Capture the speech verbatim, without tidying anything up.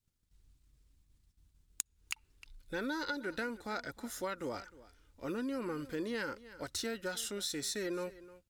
Nana Addo Dankwa Akufo-Addo a ɔno ne ɔmampani a ɔte adwa so sesei no